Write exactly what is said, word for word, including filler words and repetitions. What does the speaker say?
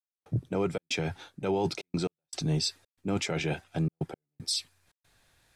No adventure, no old kings or destinies, no treasure, and no pyramids.